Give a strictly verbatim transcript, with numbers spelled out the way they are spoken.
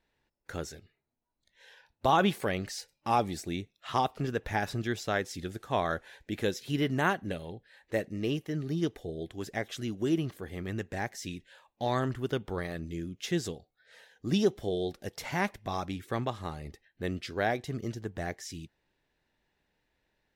cousin. Bobby Franks obviously hopped into the passenger side seat of the car because he did not know that Nathan Leopold was actually waiting for him in the back seat, armed with a brand new chisel. Leopold attacked Bobby from behind, then dragged him into the back seat.